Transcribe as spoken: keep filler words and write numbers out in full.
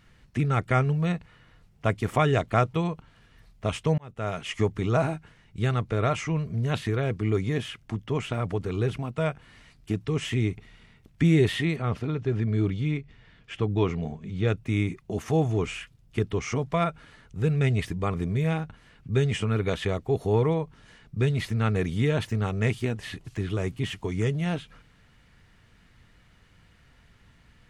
Τι να κάνουμε, τα κεφάλια κάτω, τα στόματα σιωπηλά, για να περάσουν μια σειρά επιλογές που τόσα αποτελέσματα και τόση πίεση, αν θέλετε, δημιουργεί στον κόσμο. Γιατί ο φόβος και το σώπα δεν μένει στην πανδημία, μπαίνει στον εργασιακό χώρο, μπαίνει στην ανεργία, στην ανέχεια της, της λαϊκής οικογένειας.